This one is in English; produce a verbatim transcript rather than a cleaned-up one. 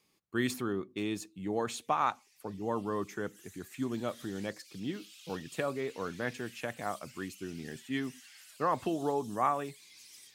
Breeze Through is your spot for your road trip. If you're fueling up for your next commute or your tailgate or adventure, check out a Breeze Through nearest you. They're on Pool Road in Raleigh.